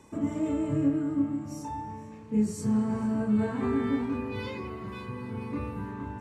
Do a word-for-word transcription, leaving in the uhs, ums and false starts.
Deus pensava